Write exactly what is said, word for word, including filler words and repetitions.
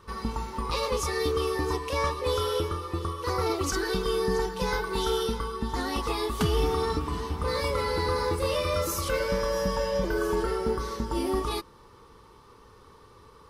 Anytime you look at me, every time you look at me, I can feel my love is true. You can